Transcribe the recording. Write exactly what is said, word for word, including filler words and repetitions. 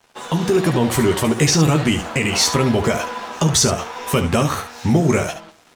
Amptelike bankverloot van S A Rugby en die Springbokke. Absa, vandag, môre.